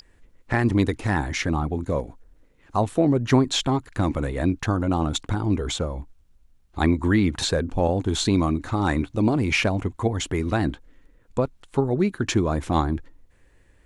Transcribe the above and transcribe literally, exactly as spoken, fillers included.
Hand me the cash and I will go. I'll form a joint stock company and turn an honest pound or so." "I'm grieved," said Paul, "to seem unkind. The money shall of course be lent, but for a week or two I find."